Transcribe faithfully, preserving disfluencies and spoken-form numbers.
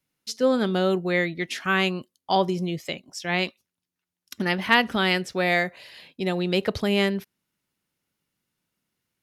still in a mode where you're trying all these new things, right? And I've had clients where, you know, we make a plan